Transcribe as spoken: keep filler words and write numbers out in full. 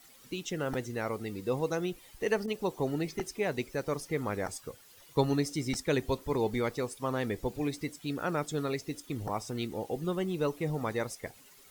týčená medzinárodnými dohodami, teda vzniklo komunistické a diktatorské Maďarsko. Komunisti získali podporu obyvateľstva najmä populistickým a nacionalistickým hlásaním o obnovení Veľkého Maďarska.